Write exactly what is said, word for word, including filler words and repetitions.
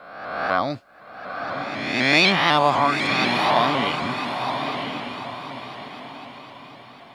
Well, you may have a hard time following.